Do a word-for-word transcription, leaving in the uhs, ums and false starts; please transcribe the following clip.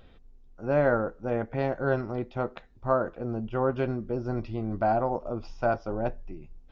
There, they apparently took part in the Georgian-Byzantine Battle of Sasireti.